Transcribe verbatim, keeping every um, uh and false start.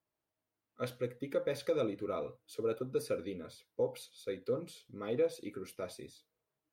Es practica pesca de litoral, sobretot de sardines, pops, seitons, maires i crustacis.